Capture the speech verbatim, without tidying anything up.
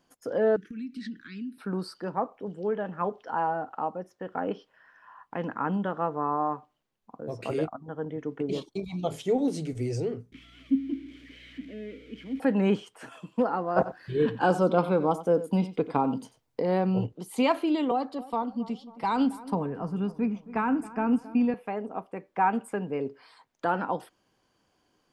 äh, politischen Einfluss gehabt, obwohl dein Hauptarbeitsbereich ein anderer war als Okay. alle anderen, die du Bin ich bejetzt irgendwie Mafiosi gewesen? Äh, ich hoffe nicht, aber Okay. also dafür warst du jetzt nicht bekannt. Oh, Ähm, sehr viele Leute fanden dich ganz toll. Also du hast wirklich ganz, ganz viele Fans auf der ganzen Welt. Dann auch